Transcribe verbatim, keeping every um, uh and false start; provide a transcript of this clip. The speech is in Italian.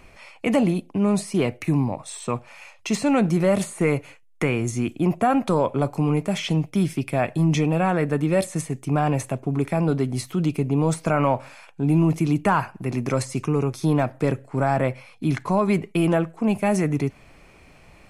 E da lì non si è più mosso. Ci sono diverse tesi. Intanto la comunità scientifica in generale da diverse settimane sta pubblicando degli studi che dimostrano l'inutilità dell'idrossiclorochina per curare il Covid e in alcuni casi addirittura